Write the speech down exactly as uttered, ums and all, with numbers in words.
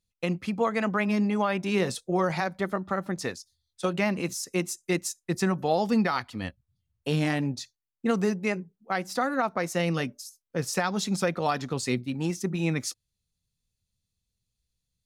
and people are going to bring in new ideas or have different preferences. So again, it's it's it's it's an evolving document. And you know, the, the, I started off by saying like establishing psychological safety needs to be an